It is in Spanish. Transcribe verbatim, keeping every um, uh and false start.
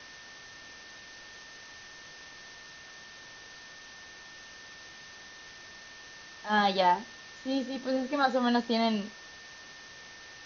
Ah, ya. Sí, sí, pues es que más o menos tienen